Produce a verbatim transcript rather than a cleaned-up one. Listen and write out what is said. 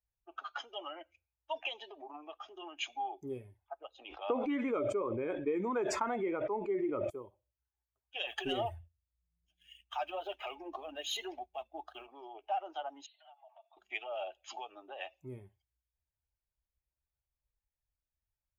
그 큰 돈을 똥 깬지도 모르는 거 큰 돈을 주고 예. 가져왔으니까. 똥 깰 리가 없죠. 내, 내 눈에 차는 개가 똥 깰 리가 없죠. 예, 그래서 예. 가져와서 결국은 그걸 내 씨를 못 받고 그리고 다른 사람이 씨를 한번 받고 걔가 죽었는데 예.